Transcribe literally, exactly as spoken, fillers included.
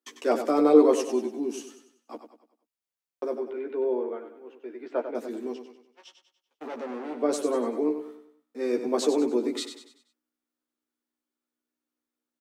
Και αυτά ανάλογα στους κωδικούς αποτελείται ο οργανισμός Παιδική Σταθμή Αθλητισμός βάσει των αναγκών ε, που μας έχουν υποδείξει.